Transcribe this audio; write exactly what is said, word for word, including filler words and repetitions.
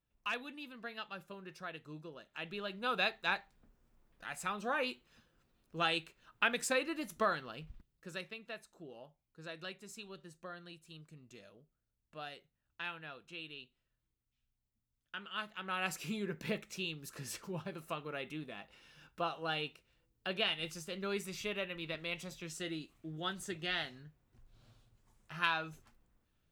I wouldn't even bring up my phone to try to Google it. I'd be like, no, that that that sounds right. Like, I'm excited it's Burnley, because I think that's cool, because I'd like to see what this Burnley team can do. But, I don't know, J D, I'm not, I'm not asking you to pick teams, because why the fuck would I do that? But, like, again, it just annoys the shit out of me that Manchester City, once again, have